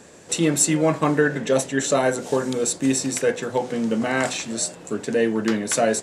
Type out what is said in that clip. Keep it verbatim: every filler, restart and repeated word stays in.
T M C one hundred, adjust your size according to the species that you're hoping to match. Just for today we're doing a size